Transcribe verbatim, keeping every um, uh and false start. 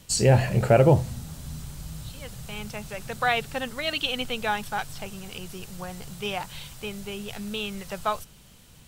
So yeah, incredible. She is fantastic. The Brave couldn't really get anything going. Sparks taking an easy win there. Then the men, the Volts